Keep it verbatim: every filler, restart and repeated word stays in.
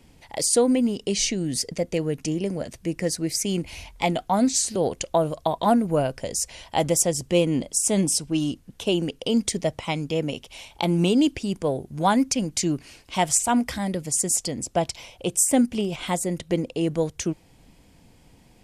so many issues that they were dealing with, because we've seen an onslaught of, of on workers. Uh, this has been since we came into the pandemic, and many people wanting to have some kind of assistance, but it simply hasn't been able to